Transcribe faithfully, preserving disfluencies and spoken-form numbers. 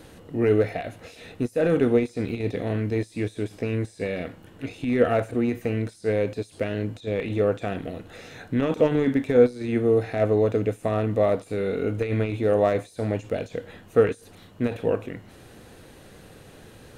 really have. Instead of wasting it on these useless things, uh, here are three things uh, to spend uh, your time on. Not only because you will have a lot of the fun, but uh, they make your life so much better. First, networking.